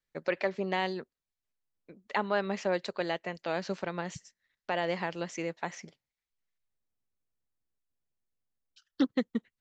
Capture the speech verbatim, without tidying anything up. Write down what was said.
porque al final amo demasiado el chocolate en todas sus formas para dejarlo así de fácil.